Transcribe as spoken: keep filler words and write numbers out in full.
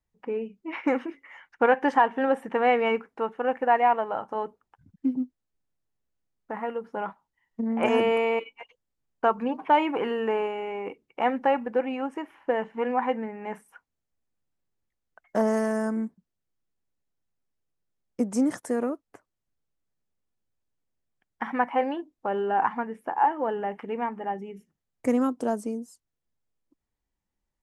اوكي. متفرجتش على الفيلم بس تمام، يعني كنت بتفرج كده عليه على لقطات. فحلو بصراحة. بحب. إيه. طب مين طيب اللي قام طيب بدور يوسف في فيلم واحد من الناس؟ أم... اديني اختيارات. احمد حلمي ولا احمد السقا ولا كريم عبد العزيز؟ كريم عبد العزيز.